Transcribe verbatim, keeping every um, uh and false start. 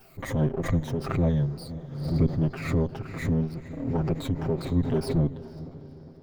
Try open source clients, but make sure to choose one that supports replace mode.